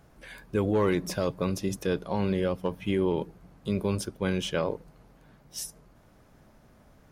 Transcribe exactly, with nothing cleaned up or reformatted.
The war itself consisted only of a few inconsequential